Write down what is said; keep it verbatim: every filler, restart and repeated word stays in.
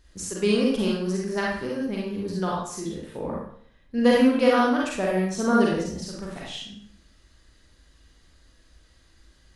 So being a king was exactly the thing he was not suited for, and that he would get on much better in some other business or profession.